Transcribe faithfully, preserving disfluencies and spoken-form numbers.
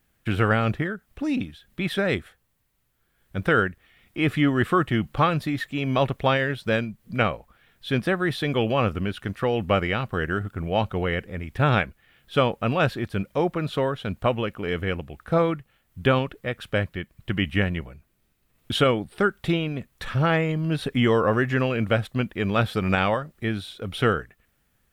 around here, please be safe. And third, if you refer to Ponzi scheme multipliers, then no, since every single one of them is controlled by the operator who can walk away at any time. So unless it's an open source and publicly available code, don't expect it to be genuine. So thirteen times your original investment in less than an hour is absurd.